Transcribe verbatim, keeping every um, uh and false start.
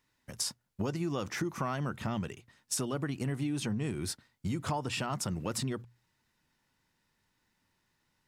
Whether you love true crime or comedy, celebrity interviews or news, you call the shots on what's in your